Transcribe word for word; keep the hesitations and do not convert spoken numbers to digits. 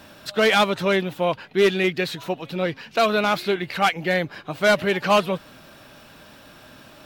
It's great advertisement for Beaton League District Football tonight. That was an absolutely cracking game, and fair play to Cosmo.